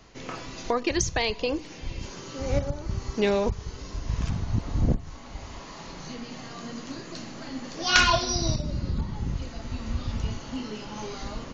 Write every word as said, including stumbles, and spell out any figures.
Or get a spanking. No. No. Yay!